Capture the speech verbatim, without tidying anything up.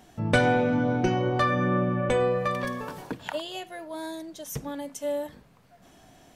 Hey everyone, just wanted to